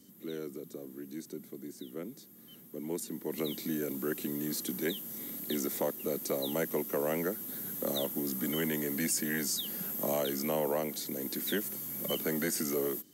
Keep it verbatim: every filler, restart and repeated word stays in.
players that have registered for this event. But most importantly, and breaking news today, is the fact that uh, Michael Karanga, uh, who's been winning in this series, uh, is now ranked ninety-fifth. I think this is a